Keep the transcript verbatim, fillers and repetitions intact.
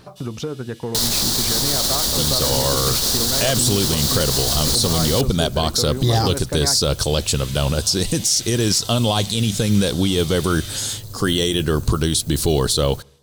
Dobře, teď jako lovíš ty ženy a tak. These are absolutely incredible. Um, so when you open that box up, yeah. look at this uh, collection of donuts. It's it is unlike anything that we have ever created or produced before. So